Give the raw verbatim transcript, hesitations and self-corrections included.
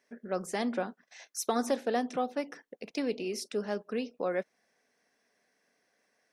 Roxandra sponsor philanthropic activities to help Greek war refugees.